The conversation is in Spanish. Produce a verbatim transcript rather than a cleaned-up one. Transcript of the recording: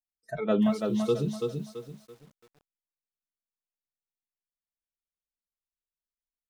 carreras más costosas.